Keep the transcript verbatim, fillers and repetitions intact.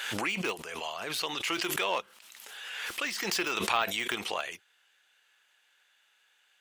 rebuild their lives on the truth of God. Please consider the part you can play